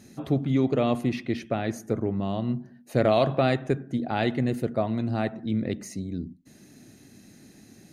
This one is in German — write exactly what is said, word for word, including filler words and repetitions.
autobiografisch gespeister Roman verarbeitet die eigene Vergangenheit im Exil.